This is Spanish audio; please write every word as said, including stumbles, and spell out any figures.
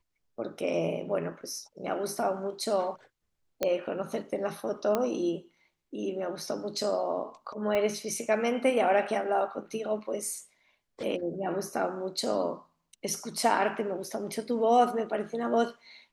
porque, bueno, pues me ha gustado mucho eh, conocerte en la foto y, y me ha gustado mucho cómo eres físicamente y ahora que he hablado contigo, pues eh, me ha gustado mucho escucharte, me gusta mucho tu voz, me parece una voz